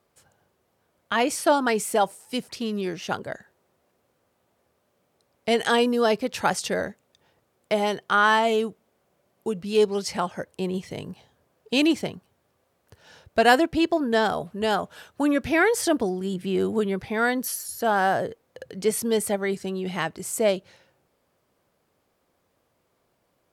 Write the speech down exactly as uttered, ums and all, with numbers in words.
I saw myself fifteen years younger. And I knew I could trust her. And I would be able to tell her anything. Anything. But other people, no, no. When your parents don't believe you, when your parents uh, dismiss everything you have to say,